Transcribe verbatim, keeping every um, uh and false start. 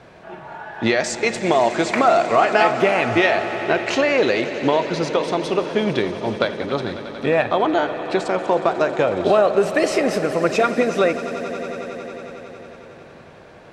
Yes, it's Marcus Merck, right? Now, again. Yeah. Now, clearly, Marcus has got some sort of hoodoo on Beckham, doesn't he? Yeah. I wonder just how far back that goes. Well, there's this incident from a Champions League